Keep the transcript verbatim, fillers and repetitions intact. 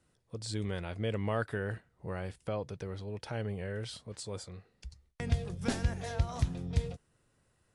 Let's zoom in. I've made a marker where I felt that there was a little timing errors. Let's listen.